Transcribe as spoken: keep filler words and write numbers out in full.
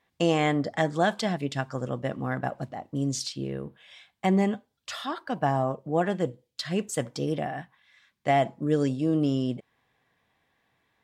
And I'd love to have you talk a little bit more about what that means to you. And then talk about what are the types of data that really you need.